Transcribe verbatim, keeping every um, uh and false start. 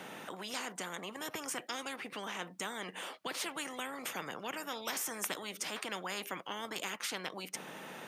we have done, even the things that other people have done, what should we learn from it? What are the lessons that we've taken away from all the action that we've taken?